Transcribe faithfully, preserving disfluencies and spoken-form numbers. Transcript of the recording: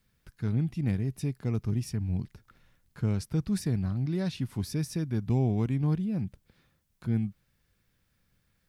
că în tinerețe călătorise mult, că stătuse în Anglia și fusese de două ori în Orient. Când